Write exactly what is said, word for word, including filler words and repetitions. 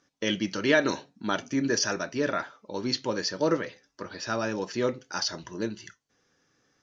El vitoriano Martín de Salvatierra, obispo de Segorbe, profesaba devoción a San Prudencio.